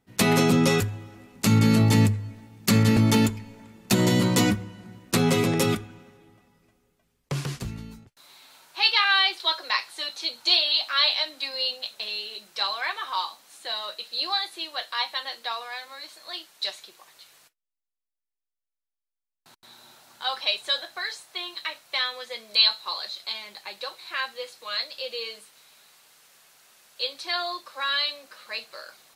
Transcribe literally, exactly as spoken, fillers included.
Today I am doing a Dollarama haul, so if you want to see what I found at Dollarama recently, just keep watching. Okay, so the first thing I found was a nail polish, and I don't have this one. It is Intel Crime Craper.